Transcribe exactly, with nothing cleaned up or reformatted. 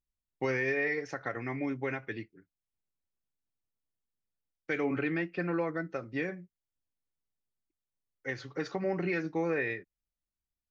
puede sacar una muy buena película. Pero un remake que no lo hagan tan bien, es, es como un riesgo de,